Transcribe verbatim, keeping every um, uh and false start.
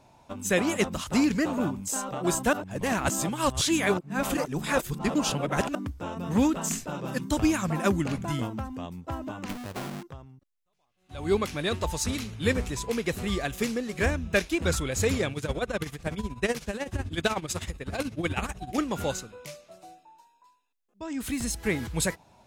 سريع التحضير من روتس، واستخدم أداة على السماعة شيعي وهفرق لوحاف والديموشن وبعدنا. روتس الطبيعة من أول وجديد. لو يومك مليان تفاصيل، ليميتلس اوميجا ثلاثة ألفين مللي جرام، تركيبة ثلاثية مزودة بفيتامين د ثلاثة لدعم صحة القلب والعقل والمفاصل. بايو فريز سبراي مسكن